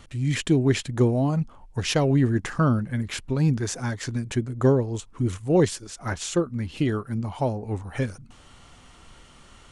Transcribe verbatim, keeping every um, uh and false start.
Do you still wish to go on, or shall we return and explain this accident to the girls whose voices I certainly hear in the hall overhead?"